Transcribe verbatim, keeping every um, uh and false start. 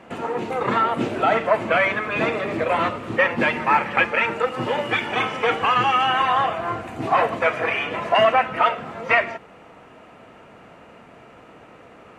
Bleib auf deinem Längengrad, denn dein Marschall bringt uns zu viel Kriegsgefahr. Auch der Frieden fordert Kampf, setzt